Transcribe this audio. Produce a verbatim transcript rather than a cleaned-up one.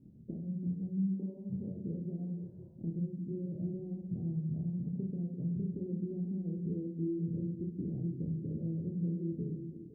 hogy ez, a, ez egy erre a, a, a kutatás, a pszichológiához egy, egy kulturális rendeződés.